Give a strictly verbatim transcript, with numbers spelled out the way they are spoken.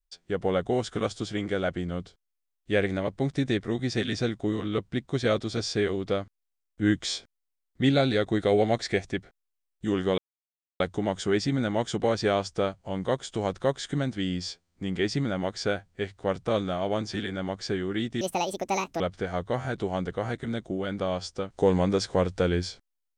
ja pole kooskõlastusringe läbinud. Järgnevad punktid ei pruugi sellisel kujul lõplikku seadusesse jõuda. üks. Millal ja kui kaua maks kehtib? Julgeolekumaksu esimene maksubaasi aasta on kaks tuhat kakskümmend viis ning esimene makse ehk kvartaalne avansiline makse juriidilistele isikutele tuleb teha kahe tuhande kahekümne kuuenda aasta kolmandas kvartalis.